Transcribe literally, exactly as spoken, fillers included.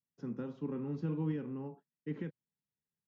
presentar su renuncia al gobierno, ejercer